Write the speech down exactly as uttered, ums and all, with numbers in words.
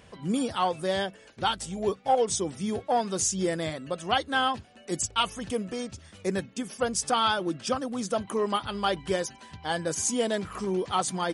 me out there that you will also view on the C N N. But right now, it's African Beat in a different style with Johnny Wisdom Kuruma and my guest and the C N N crew as my